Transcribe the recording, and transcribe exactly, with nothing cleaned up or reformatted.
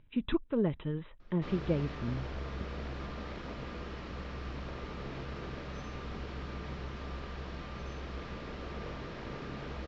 She took the letters as he gave them.